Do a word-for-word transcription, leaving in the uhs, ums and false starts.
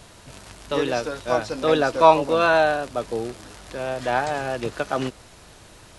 Tôi là à, tôi là con của bà cụ đã được các ông